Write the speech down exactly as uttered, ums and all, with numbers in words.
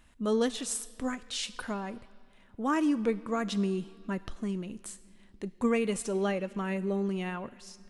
"Malicious sprite," she cried, "why do you begrudge me my playmates, the greatest delight of my lonely hours?